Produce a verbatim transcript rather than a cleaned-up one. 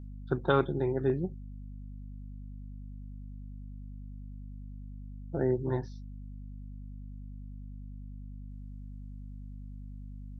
خدتها بالإنجليزي. طيب ماشي.